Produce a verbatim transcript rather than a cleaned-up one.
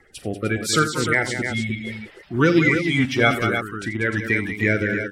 but it certainly has to be really a huge effort to get everything together.